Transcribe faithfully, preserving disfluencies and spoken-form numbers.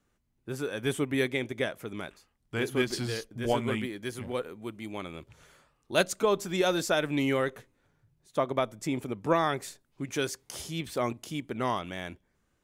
This is this would be a game to get for the Mets. This, this be, is this one. Would they, be, this yeah. is what would be one of them. Let's go to the other side of New York. Let's talk about the team from the Bronx who just keeps on keeping on, man.